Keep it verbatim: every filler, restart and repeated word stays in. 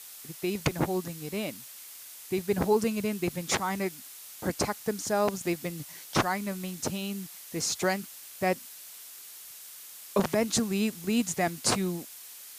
they've been holding it in. They've been holding it in. They've been trying to protect themselves. They've been trying to maintain this strength that eventually leads them to